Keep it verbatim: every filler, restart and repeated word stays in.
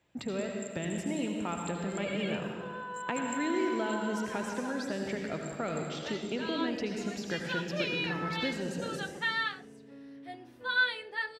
To it, Ben's name popped up in my email. I really love his customer-centric approach to implementing subscriptions for e-commerce businesses.